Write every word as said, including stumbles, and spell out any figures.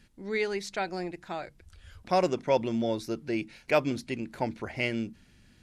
really struggling to cope. Part of the problem was that the governments didn't comprehend